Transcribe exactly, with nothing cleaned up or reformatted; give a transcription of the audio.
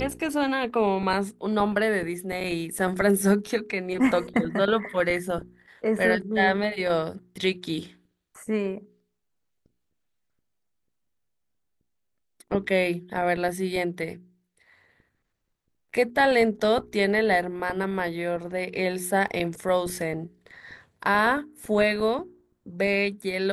Es que suena como más un nombre de Disney y San Francisco que New Tokyo, solo por eso. Pero Eso está sí, medio tricky. sí. Ok, a ver la siguiente. ¿Qué talento tiene la hermana mayor de Elsa en Frozen? A, fuego, B, hielo.